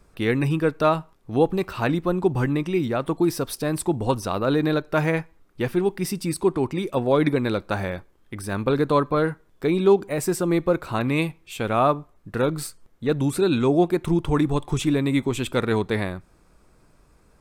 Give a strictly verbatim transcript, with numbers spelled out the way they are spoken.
Care नहीं करता। वो अपने खालीपन को भरने के लिए या तो कोई सब्सटेंस को बहुत ज़्यादा लेने लगता है या फिर वो किसी चीज़ को टोटली अवॉइड करने लगता है। एग्जाम्पल के तौर पर कई लोग ऐसे समय पर खाने, शराब, ड्रग्स या दूसरे लोगों के थ्रू थोड़ी बहुत खुशी लेने की कोशिश कर रहे होते हैं।